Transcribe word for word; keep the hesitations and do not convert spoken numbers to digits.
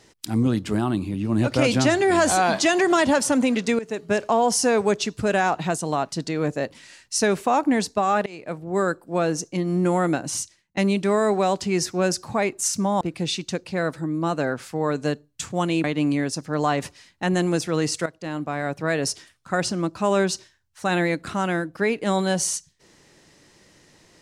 I'm really drowning here. You want to help okay, out, John? Okay, gender has uh, gender might have something to do with it, but also what you put out has a lot to do with it. So Faulkner's body of work was enormous, and Eudora Welty's was quite small because she took care of her mother for the twenty writing years of her life and then was really struck down by arthritis. Carson McCullers, Flannery O'Connor, great illness.